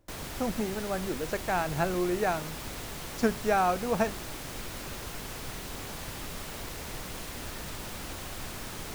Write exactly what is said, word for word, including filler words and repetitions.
พรุ่งนี้มันวันหยุดราชการฮะรู้หรือยังหยุดยาวด้วย